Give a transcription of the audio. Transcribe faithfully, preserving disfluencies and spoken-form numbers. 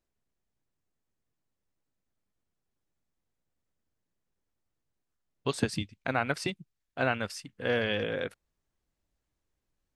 بص يا سيدي، انا عن نفسي انا عن نفسي آه